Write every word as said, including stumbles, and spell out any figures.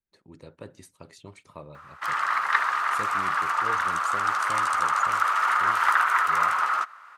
où t'as pas de distraction, tu travailles après. sept minutes de pause, vingt-cinq, cinq, vingt-cinq, trente, voilà.